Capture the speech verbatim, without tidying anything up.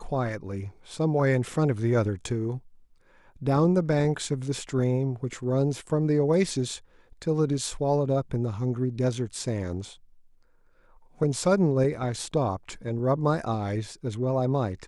quietly, some way in front of the other two, down the banks of the stream which runs from the oasis till it is swallowed up in the hungry desert sands, when suddenly I stopped and rubbed my eyes as well I might.